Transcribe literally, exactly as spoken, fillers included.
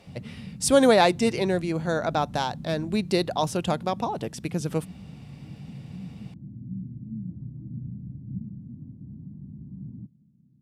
So anyway, I did interview her about that, and we did also talk about politics because of a